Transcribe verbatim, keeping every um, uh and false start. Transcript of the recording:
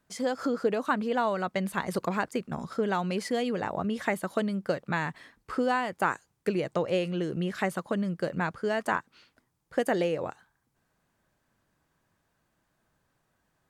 เชื่อคือคือด้วยความที่เราเราเป็นสายสุขภาพจิตเนาะคือเราไม่เชื่ออยู่แล้วว่ามีใครสักคนนึงเกิดมาเพื่อจะเกลียดตัวเองหรือมีใครสักคนนึงเกิดมาเพื่อจะเพื่อจะเลวอะ